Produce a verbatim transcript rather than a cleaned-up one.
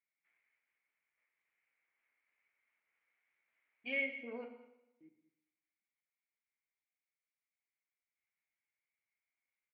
えー、すごい。